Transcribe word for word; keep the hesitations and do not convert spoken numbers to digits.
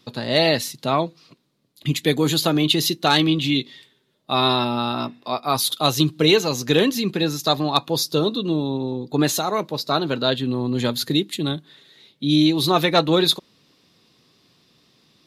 J S e tal. A gente pegou justamente esse timing de uh, as, as empresas, as grandes empresas estavam apostando no... Começaram a apostar, na verdade, no, no JavaScript, né? E os navegadores